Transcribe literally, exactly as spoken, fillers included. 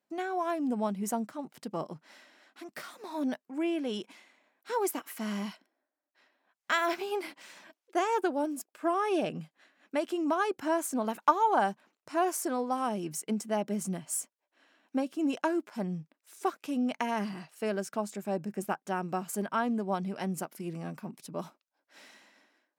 Now I'm the one who's uncomfortable. And come on, really, how is that fair? I mean, they're the ones prying, making my personal life, our personal lives into their business, making the open fucking air feel as claustrophobic as that damn bus, and I'm the one who ends up feeling uncomfortable.